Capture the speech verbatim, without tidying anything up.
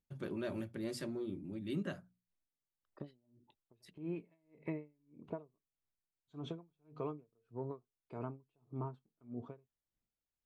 una, una experiencia muy, muy linda. Qué bien. Pues aquí, eh, eh, claro, o sea, no sé cómo será en Colombia, pero supongo que habrá muchas más mujeres